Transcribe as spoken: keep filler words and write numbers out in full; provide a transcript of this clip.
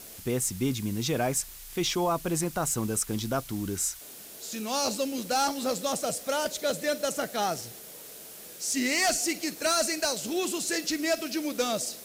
O P S B de Minas Gerais fechou a apresentação das candidaturas. Se nós não mudarmos as nossas práticas dentro dessa casa, se esse que trazem das ruas o sentimento de mudança,